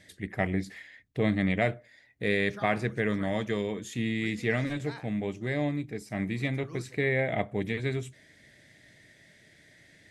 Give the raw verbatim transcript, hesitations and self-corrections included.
explicarles todo en general. Eh, parce, pero no, yo, si hicieron eso con vos, weón, y te están diciendo pues que apoyes esos